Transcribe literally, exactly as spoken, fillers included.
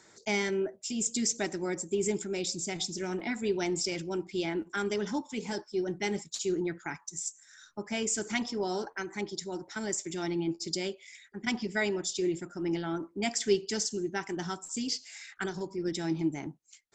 um, please do spread the words that these information sessions are on every Wednesday at one p m and they will hopefully help you and benefit you in your practice. Okay, so thank you all, and thank you to all the panelists for joining in today. And thank you very much, Julie, for coming along. Next week, Justin will be back in the hot seat, and I hope you will join him then.